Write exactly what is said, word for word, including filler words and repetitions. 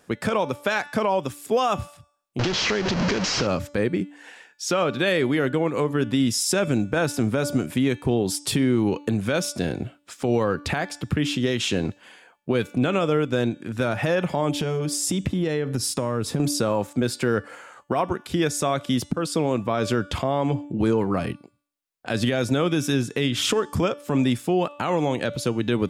We cut all the fat, cut all the fluff, and get straight to the good stuff, baby. So today we are going over the seven best investment vehicles to invest in for tax depreciation with none other than the head honcho C P A of the stars himself, Mister Robert Kiyosaki's personal advisor, Tom Wheelwright. As you guys know, this is a short clip from the full hour-long episode we did with